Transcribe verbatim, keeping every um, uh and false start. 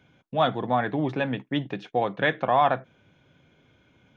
moegurmaanide uus lemmik Vintage Pood Retro Art.